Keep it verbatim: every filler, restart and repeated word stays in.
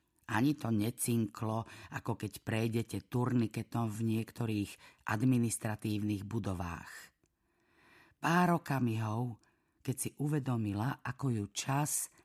Ani to necinklo, ako keď prejdete turniketom v niektorých administratívnych budovách. Pár okamihov, keď si uvedomila, ako ju čas